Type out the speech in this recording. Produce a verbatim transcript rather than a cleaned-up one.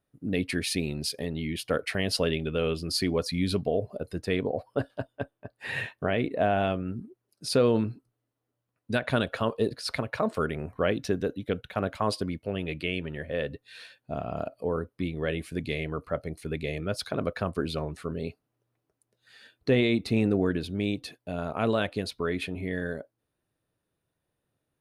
nature scenes and you start translating to those and see what's usable at the table. Right. Um, so that kind of, com- it's kind of comforting, right? To that you could kind of constantly be playing a game in your head, uh, or being ready for the game or prepping for the game. That's kind of a comfort zone for me. Day eighteen, the word is meet. Uh, I lack inspiration here.